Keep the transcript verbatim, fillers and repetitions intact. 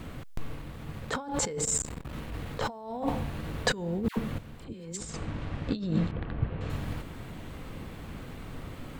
tortoise to to is e